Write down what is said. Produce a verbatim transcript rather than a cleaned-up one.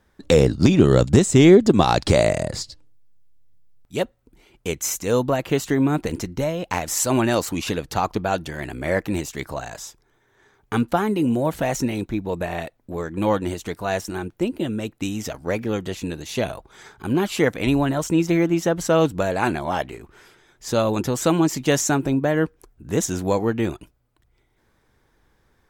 and leader of this here Demodcast. Yep, it's still Black History Month, and today I have someone else we should have talked about during American history class. I'm finding more fascinating people that were ignored in history class, and I'm thinking to make these a regular addition to the show. I'm not sure if anyone else needs to hear these episodes, but I know I do. So until someone suggests something better, this is what we're doing.